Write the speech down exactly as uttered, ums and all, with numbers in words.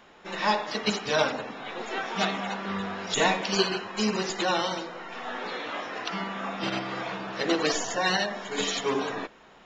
had to be done. Jackie, he was gone, and it was sad for sure.